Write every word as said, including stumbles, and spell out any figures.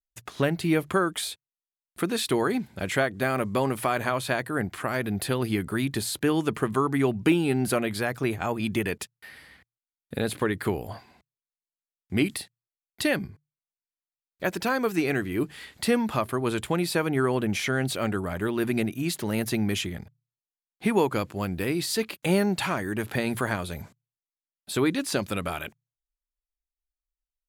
with plenty of perks. For this story, I tracked down a bona fide house hacker and pried until he agreed to spill the proverbial beans on exactly how he did it. And it's pretty cool. Meet Tim. At the time of the interview, Tim Puffer was a twenty-seven-year-old insurance underwriter living in East Lansing, Michigan. He woke up one day sick and tired of paying for housing. So he did something about it.